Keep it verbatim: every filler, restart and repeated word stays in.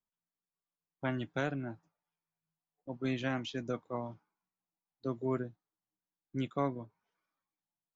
"Panie Pernat!" Obejrzałem się dokoła, do góry: nikogo.